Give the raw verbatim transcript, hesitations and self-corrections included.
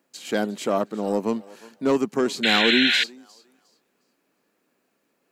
Shannon Sharpe and all of them, know the personalities.